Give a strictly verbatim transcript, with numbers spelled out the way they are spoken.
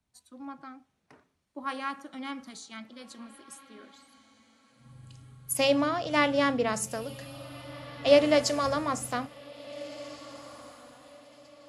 Tutulmadan bu hayatı önem taşıyan ilacımızı istiyoruz. Seyma ilerleyen bir hastalık. Eğer ilacımı alamazsam